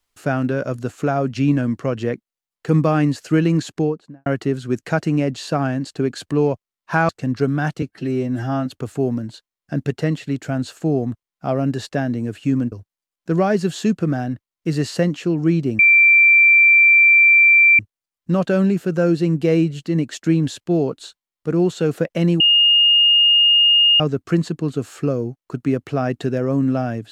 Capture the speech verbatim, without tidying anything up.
founder of the Flow Genome Project, combines thrilling sports narratives with cutting-edge science to explore how it can dramatically enhance performance and potentially transform our understanding of human health. The Rise of Superman is essential reading, not only for those engaged in extreme sports, but also for anyone how the principles of flow could be applied to their own lives.